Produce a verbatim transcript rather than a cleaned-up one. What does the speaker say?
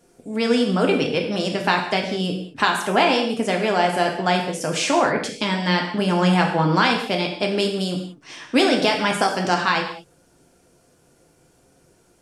really motivated me, the fact that he passed away, because I realized that life is so short and that we only have one life. And it, it made me really get myself into high